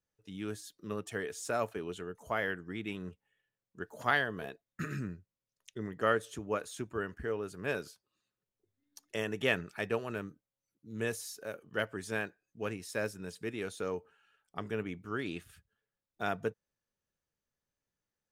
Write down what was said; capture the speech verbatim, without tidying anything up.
the U S military itself, it was a required reading requirement in regards to what super imperialism is. And again, I don't want to misrepresent uh, what he says in this video, so I'm going to be brief. Uh, but